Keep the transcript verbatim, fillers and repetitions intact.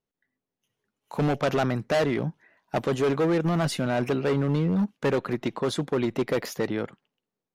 Como parlamentario, apoyó el gobierno nacional del Reino Unido, pero criticó su política exterior.